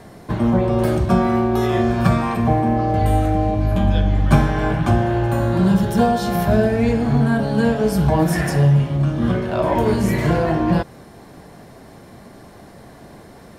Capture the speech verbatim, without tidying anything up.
Never does she fail, that delivers once a day. Always there.